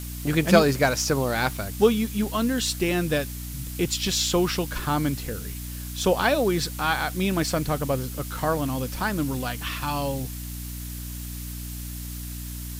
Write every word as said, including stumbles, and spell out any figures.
You can tell you, he's got a similar affect. Well, you, you understand that it's just social commentary. So I always, I, me and my son talk about this, uh, Carlin all the time, and we're like, how